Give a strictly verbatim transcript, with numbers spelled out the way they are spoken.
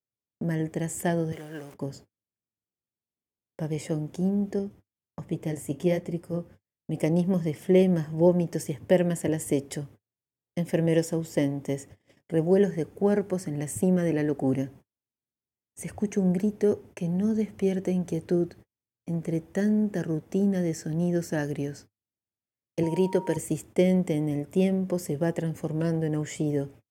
Maltrazados de los Locos. Pabellón quinto, hospital psiquiátrico, mecanismos de flemas, vómitos y espermas al acecho. Enfermeros ausentes, revuelos de cuerpos en la cima de la locura. Se escucha un grito que no despierta inquietud entre tanta rutina de sonidos agrios. El grito persistente en el tiempo se va transformando en aullido.